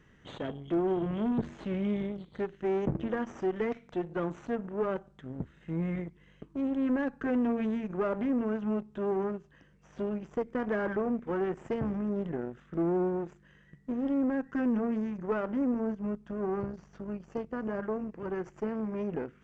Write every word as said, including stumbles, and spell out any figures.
J'adore mon sucre, fais-tu la selette dans ce bois touffu? Il y m'a quenouille, guardimos moutons, souille c'est à la l'ombre de ces mille flous. Il y m'a quenouille, guardimos moutons, souille c'est à la l'ombre de ces mille flous.